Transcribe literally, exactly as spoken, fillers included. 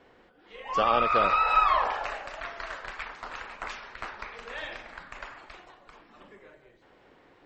to Hanukkah.